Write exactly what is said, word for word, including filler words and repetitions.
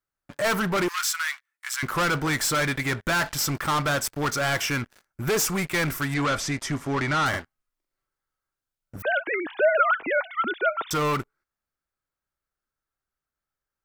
Everybody listening is incredibly excited to get back to some combat sports action this weekend for U F C two forty-nine. That episode